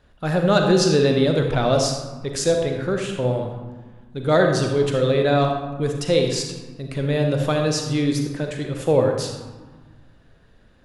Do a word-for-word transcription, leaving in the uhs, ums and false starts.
I have not visited any other palace, excepting Hirschholm, the gardens of which are laid out with taste and command the finest views the country affords.